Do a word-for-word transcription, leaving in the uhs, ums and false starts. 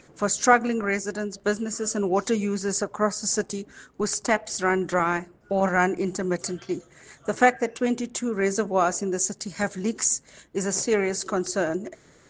for struggling residents, businesses and water users across the city whose taps run dry or run intermittently. The fact that twenty-two reservoirs in the city have leaks is a serious concern.